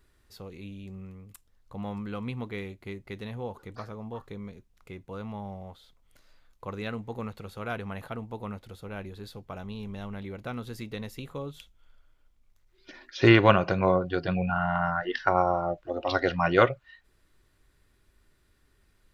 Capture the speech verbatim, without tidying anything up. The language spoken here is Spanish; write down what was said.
Eso, y como lo mismo que, que, que tenés vos, que pasa con vos, que, me, que podemos coordinar un poco nuestros horarios, manejar un poco nuestros horarios. Eso para mí me da una libertad. No sé si tenés hijos. Sí, bueno, tengo, yo tengo una hija, lo que pasa que es mayor,